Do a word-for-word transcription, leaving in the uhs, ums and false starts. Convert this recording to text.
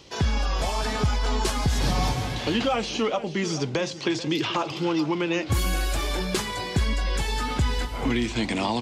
Are you guys sure Applebee's is the best place to meet hot, horny women at? What are you thinking, Oliver?